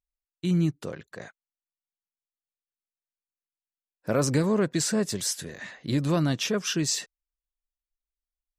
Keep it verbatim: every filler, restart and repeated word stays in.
И не только. Разговор о писательстве, едва начавшись,